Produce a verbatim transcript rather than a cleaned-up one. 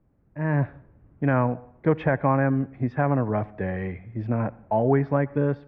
eh, you know, go check on him. He's having a rough day. He's not always like this,